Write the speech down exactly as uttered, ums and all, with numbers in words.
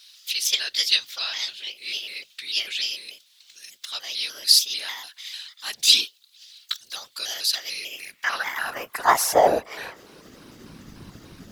Puis c'est la deuxième fois et puis j'ai travaillé aussi à, à Die. Donc, vous avez parlé avec Grâce.